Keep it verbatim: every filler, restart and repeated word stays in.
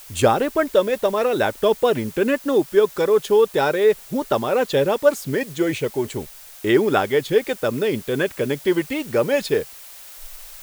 જ્યારે પણ તમે તમારા લેપટોપ પર ઇન્ટરનેટનો ઉપયોગ કરો છો ત્યારે હું તમારા ચહેરા પર સ્મિત જોઈ શકું છું. એવું લાગે છે કે તમને ઇન્ટરનેટ કનેક્ટિવિટી ગમે છે!